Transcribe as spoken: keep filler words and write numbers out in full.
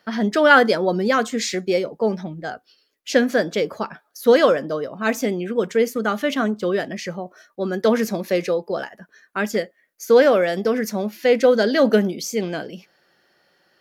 很重要的点，我们要去识别有共同的身份这块，所有人都有，而且你如果追溯到非常久远的时候，我们都是从非洲过来的，而且所有人都是从非洲的六个女性那里